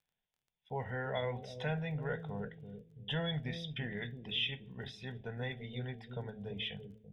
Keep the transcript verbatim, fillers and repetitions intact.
For her outstanding record during this period the ship received the Navy Unit Commendation.